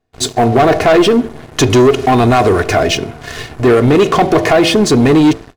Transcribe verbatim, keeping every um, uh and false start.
on one occasion to do it on another occasion. There are many complications and many issues